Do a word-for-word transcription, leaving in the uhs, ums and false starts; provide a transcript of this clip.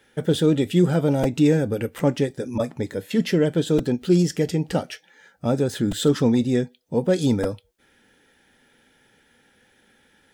episode. If you have an idea about a project that might make a future episode, then please get in touch, either through social media or by email.